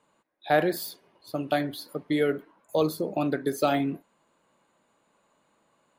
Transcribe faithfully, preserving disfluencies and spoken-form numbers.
Harris sometimes appeared also on the design.